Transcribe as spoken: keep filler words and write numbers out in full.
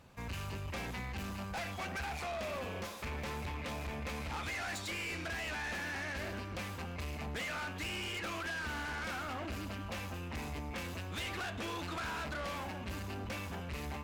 Tak pojďme na to! A vyleštím brejlem, Milantinu dám, vyklepu kvádro.